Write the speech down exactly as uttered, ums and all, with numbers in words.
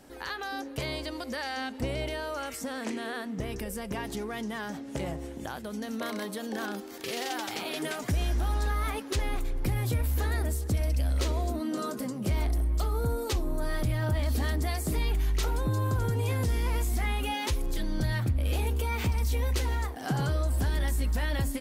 아무게 전부 다 필요 없어 난 Because I got you right now yeah. 너도 내 맘을 줬나 yeah. Ain't no people like me Cause you're fun as 즐거운 모든 게 ooh, 화려해 fantastic ooh, 네 안에 살게 해준 나 있게 해주다 oh, fantastic fantastic